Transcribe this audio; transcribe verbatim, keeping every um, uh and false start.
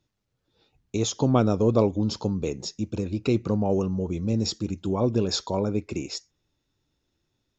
És comanador d'alguns convents i predica i promou el moviment espiritual de l'Escola de Crist.